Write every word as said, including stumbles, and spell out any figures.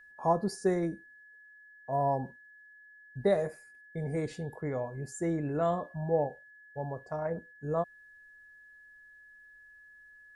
how to say um death in Haitian Creole. You say la mort. One more time. La